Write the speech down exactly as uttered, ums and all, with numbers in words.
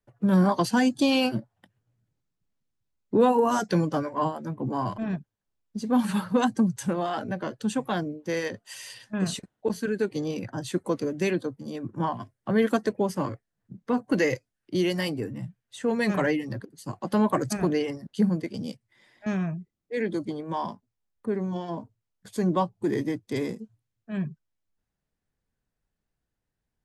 な、なんか最近、うわうわって思ったのが、なんかまあ、うん、一番うわうわって思ったのは、なんか図書館で、でうん、出庫するときに、あ、出庫っていうか出るときに、まあ、アメリカってこうさ、バックで入れないんだよね。正面からうん、入れるんだけどさ、頭から突っ込んうん、で入れるの、基本的に。うん、出るときにまあ、車、普通にバックで出て、うん。